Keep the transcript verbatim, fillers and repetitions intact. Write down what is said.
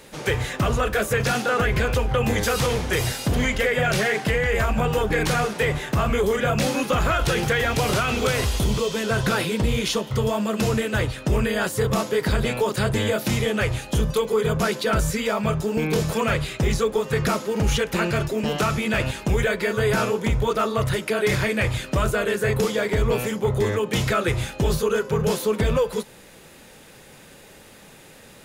আল্লাহর কাছে জানটা রাইখা চোখটা মুইছা দৌড় দে তুই কে আর হে কে আমার লগে তাল দে আমি হইলাম মুরুদা হাত এইটাই আমার রানওয়ে ছোটবেলার কাহিনী সব তো আমার মনে নাই মনে আছে বাপে খালি কথা দিয়া ফিরে নাই যুদ্ধ কইরা বাইচা আছি আমার কোনো দুঃখ নাই এই জগতে কাপুরুষের থাকার কোনো দাবি নাই মইরা গেলে আরো বিপদ আল্লাহ থাইকা রেহাই নাই বাজারে যাই কইয়া গেল ফিরবো কইলো বিকালে বছরের পর বছর গেল